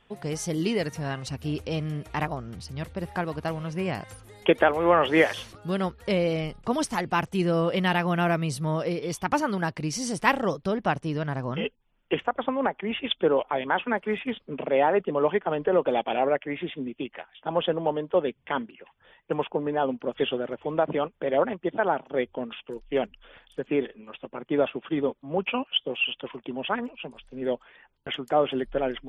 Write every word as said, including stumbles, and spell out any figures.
que es el líder de Ciudadanos aquí en Aragón. Señor Pérez Calvo, ¿qué tal? Buenos días. ¿Qué tal? Muy buenos días. Bueno, eh, ¿cómo está el partido en Aragón ahora mismo? Eh, ¿Está pasando una crisis? ¿Está roto el partido en Aragón? Eh, está pasando una crisis, pero además una crisis real etimológicamente, lo que la palabra crisis significa. Estamos en un momento de cambio. Hemos culminado un proceso de refundación, pero ahora empieza la reconstrucción. Es decir, nuestro partido ha sufrido mucho estos, estos últimos años. Hemos tenido resultados electorales muy